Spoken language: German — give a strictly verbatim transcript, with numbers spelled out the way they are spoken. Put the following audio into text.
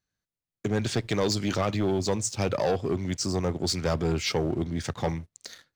im Endeffekt genauso wie Radio sonst halt auch irgendwie zu so einer großen Werbeshow irgendwie verkommen.